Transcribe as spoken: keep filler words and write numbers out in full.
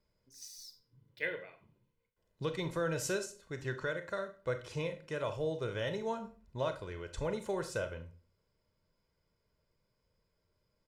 care about. Looking for an assist with your credit card but can't get a hold of anyone? Luckily, with twenty-four seven